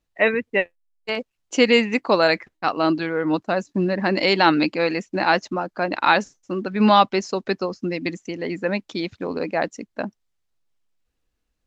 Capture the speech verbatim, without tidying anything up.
Evet ya. E, Çerezlik olarak adlandırıyorum o tarz filmleri. Hani eğlenmek, öylesine açmak. Hani aslında bir muhabbet, sohbet olsun diye birisiyle izlemek keyifli oluyor gerçekten.